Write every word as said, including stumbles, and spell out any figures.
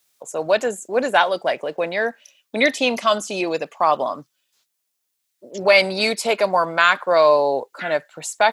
So what does, what does that look like? Like when you're, when your team comes to you with a problem, when you take a more macro kind of perspective,